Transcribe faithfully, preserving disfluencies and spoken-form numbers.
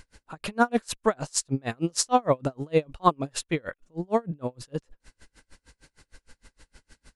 I cannot express to man the sorrow that lay upon my spirit. The Lord knows it.